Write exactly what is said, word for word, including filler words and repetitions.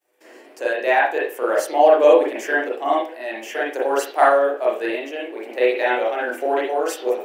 To adapt it for a smaller boat, we can trim the pump and shrink the horsepower of the engine. We can take it down to one hundred forty horse with